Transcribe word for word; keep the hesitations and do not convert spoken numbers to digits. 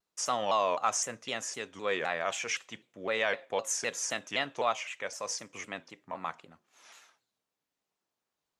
à sentiência do A I. Achas que tipo, o A I pode ser sentiente ou achas que é só simplesmente tipo uma máquina?